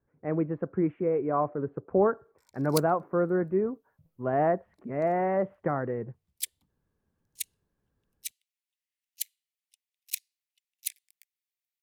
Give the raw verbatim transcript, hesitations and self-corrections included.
and we just appreciate y'all for the support. And without further ado, let's get started.